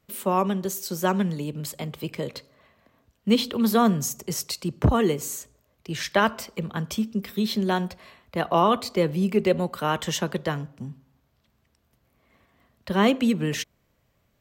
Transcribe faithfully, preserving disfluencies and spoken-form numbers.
Formen des Zusammenlebens entwickelt. Nicht umsonst ist die Polis, die Stadt im antiken Griechenland, der Ort der Wiege demokratischer Gedanken. Drei Bibelstellen